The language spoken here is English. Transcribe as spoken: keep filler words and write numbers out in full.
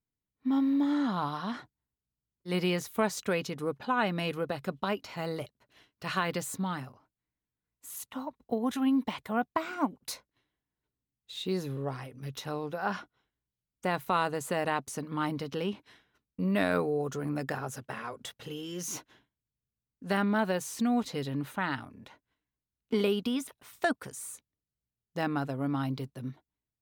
Mama? Lydia's frustrated reply made Rebecca bite her lip to hide a smile. Stop ordering Becca about. She's right, Matilda, their father said absent-mindedly. No ordering the girls about, please. Their mother snorted and frowned. Ladies, focus, their mother reminded them.